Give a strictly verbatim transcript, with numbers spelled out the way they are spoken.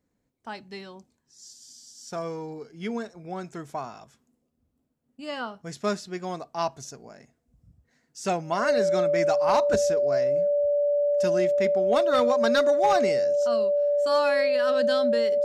type deal. So you went one through five. Yeah. We're supposed to be going the opposite way. So mine is going to be the opposite way to leave people wondering what my number one is. Oh, sorry, I'm a dumb bitch.